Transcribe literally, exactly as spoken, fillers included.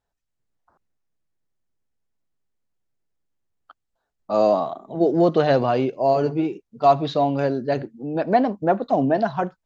आ, वो वो तो है भाई, और भी काफी सॉन्ग है। जैक- मैं मैं ना मैं बताऊं, मैं ना हर